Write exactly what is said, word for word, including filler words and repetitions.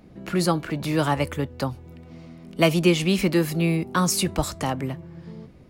plus en plus dur avec le temps. La vie des Juifs est devenue insupportable.